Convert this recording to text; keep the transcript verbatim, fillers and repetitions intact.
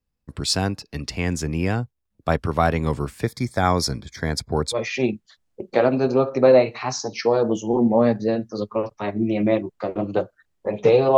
percent in Tanzania by providing over fifty thousand transports. عشرين الكلام ده دلوقتي بدأ يتحسن شويه بظهور مواهب زي انت ذكرت يمين يامال والكلام ده. انت ايه